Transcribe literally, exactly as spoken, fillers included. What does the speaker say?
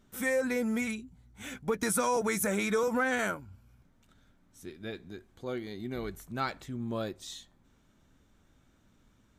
feeling me, but there's always a hate around. See, that, that plug in, you know, it's not too much